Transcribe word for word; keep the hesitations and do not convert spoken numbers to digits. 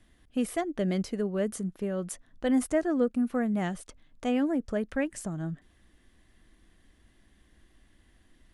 He sent them into the woods and fields, but instead of looking for a nest, they only played pranks on him.